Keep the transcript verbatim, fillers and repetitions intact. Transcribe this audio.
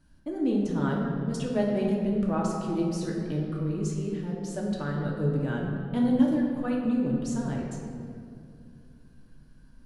In the meantime, Mister Redmayne had been prosecuting certain inquiries he had some time ago begun, and another quite new one besides.